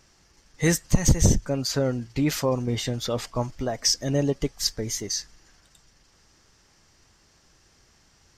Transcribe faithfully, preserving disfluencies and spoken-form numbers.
His thesis concerned deformations of complex analytic spaces.